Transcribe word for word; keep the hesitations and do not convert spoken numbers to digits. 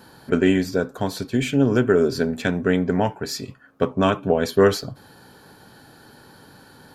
He believes that constitutional liberalism can bring democracy, but not vice versa.